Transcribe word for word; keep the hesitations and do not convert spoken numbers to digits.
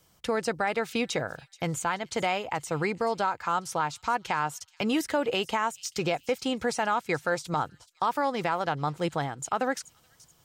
towards a brighter future and sign up today at Cerebral.com slash podcast and use code ACAST to get fifteen percent off your first month. Offer only valid on monthly plans. Other ex-